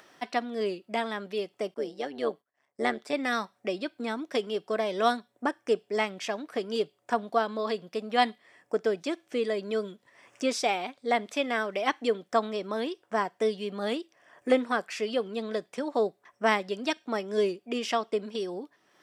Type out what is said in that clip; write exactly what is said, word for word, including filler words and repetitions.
ba trăm người đang làm việc tại Quỹ Giáo dục. Làm thế nào để giúp nhóm khởi nghiệp của Đài Loan bắt kịp làn sóng khởi nghiệp thông qua mô hình kinh doanh của tổ chức phi lợi nhuận? Chia sẻ làm thế nào để áp dụng công nghệ mới và tư duy mới, linh hoạt sử dụng nhân lực thiếu hụt và dẫn dắt mọi người đi sâu tìm hiểu